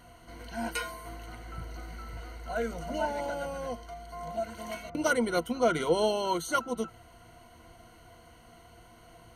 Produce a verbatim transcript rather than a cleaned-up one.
아유, 한 마리밖에 안 잡히네. 두 마리 도망가. 퉁가리입니다, 퉁가리. 오, 시작부터